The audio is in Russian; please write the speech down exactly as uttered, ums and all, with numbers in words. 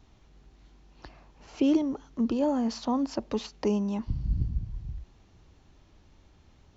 фильм белое солнце пустыни